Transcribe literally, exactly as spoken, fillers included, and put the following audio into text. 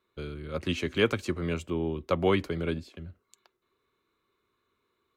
отличие клеток, типа, между тобой и твоими родителями.